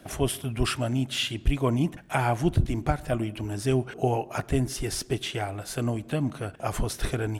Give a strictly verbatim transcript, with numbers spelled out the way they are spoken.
a fost dușmănit și prigonit, a avut din partea lui Dumnezeu o atenție specială. Să nu uităm că a fost hrănit